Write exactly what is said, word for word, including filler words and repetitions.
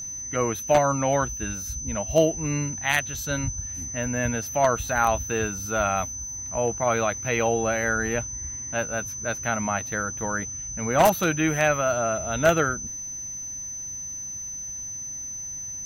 go as far north as, you know, Holton, Atchison, and then as far south as, uh, oh, probably like Paola area. That, that's that's kind of my territory. And we also do have a, a, another